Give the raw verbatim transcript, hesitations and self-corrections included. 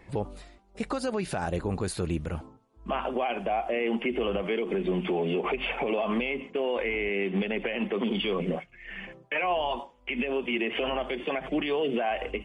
Che cosa vuoi fare con questo libro? Ma guarda, è un titolo davvero presuntuoso, questo lo ammetto e me ne pento ogni giorno. Però, che devo dire, sono una persona curiosa e